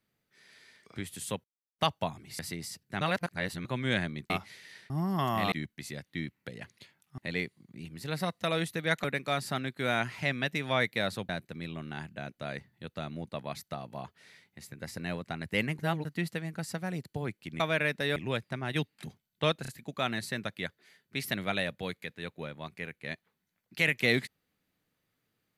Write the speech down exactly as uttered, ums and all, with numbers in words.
pysty sopimaan tapaamisia. Siis tämä on myöhemmin ah. eli tyyppisiä tyyppejä. Eli ihmisillä saattaa olla ystäviä, joiden kanssa on nykyään hemmetin vaikea sopia, että milloin nähdään tai jotain muuta vastaavaa. Ja sitten tässä neuvotaan, että ennen kuin tämä on ollut ystävien kanssa välit poikki, niin kavereita jo lue tämä juttu. Toivottavasti kukaan ei sen takia pistänyt välejä poikki, että joku ei vaan kerkeä, kerkeä yksi.